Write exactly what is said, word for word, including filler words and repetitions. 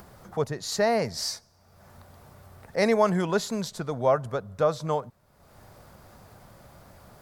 what it says. Anyone who listens to the word but does not